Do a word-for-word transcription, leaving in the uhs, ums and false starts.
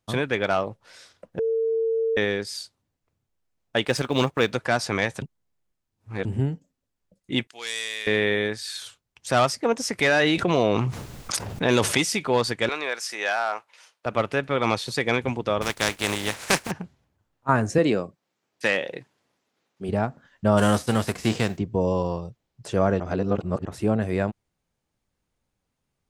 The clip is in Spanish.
Ah, de grado. Es, hay que hacer como unos proyectos cada semestre. eh, ujú. Y pues, o sea, básicamente se queda ahí como en lo físico, se queda en la universidad. La parte de programación se queda en el computador de cada quien y ya. Ah, ¿en serio? Sí. Mira. No, no, no se nos exigen tipo llevar en los nociones, digamos.